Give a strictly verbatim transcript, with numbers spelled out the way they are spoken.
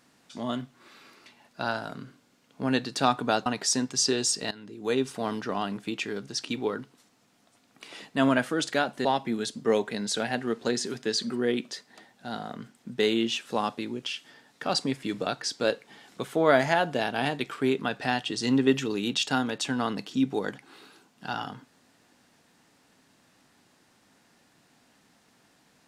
one. Um, wanted to talk about sonic synthesis and the waveform drawing feature of this keyboard. Now, when I first got the floppy was broken, so I had to replace it with this great um, beige floppy, which cost me a few bucks. But before I had that, I had to create my patches individually each time I turn on the keyboard. Um,